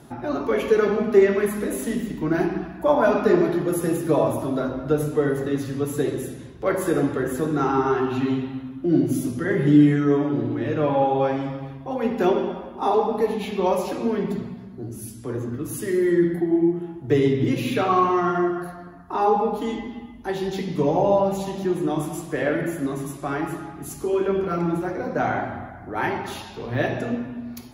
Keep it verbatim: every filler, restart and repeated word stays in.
ela pode ter algum tema específico, né? Qual é o tema que vocês gostam da, das birthdays de vocês? Pode ser um personagem, um superhero, um herói, ou então algo que a gente goste muito. Por exemplo, circo, baby shark, algo que a gente goste, que os nossos parents, nossos pais escolham para nos agradar, right? Correto?